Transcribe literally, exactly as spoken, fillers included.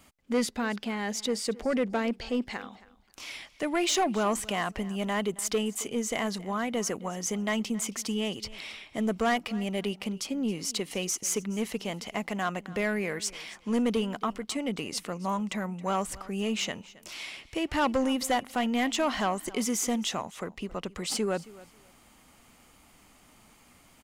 This podcast is supported by PayPal. The racial wealth gap in the United States is as wide as it was in nineteen sixty-eight, and the Black community continues to face significant economic barriers, limiting opportunities for long-term wealth creation. PayPal believes that financial health is essential for people to pursue a